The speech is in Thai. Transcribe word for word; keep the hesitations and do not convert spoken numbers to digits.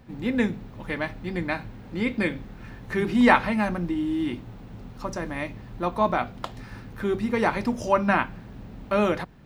นิดนึงโอเคไหมนิดนึงนะนิดนึงคือพี่อยากให้งานมันดีเข้าใจไหมแล้วก็แบบคือพี่ก็อยากให้ทุกคนน่ะเออ